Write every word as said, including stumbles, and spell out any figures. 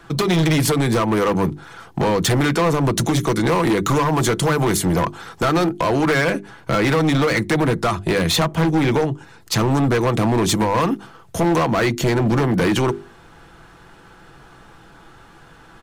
어떤 일들이 있었는지 한번 여러분 뭐 재미를 떠나서 한번 듣고 싶거든요. 예, 그거 한번 제가 통화해 보겠습니다. 나는 올해 이런 일로 액땜을 했다. 예, 샵 팔구일공 장문 백 원 단문 오십 원 콩과 마이케이는 무료입니다. 이쪽으로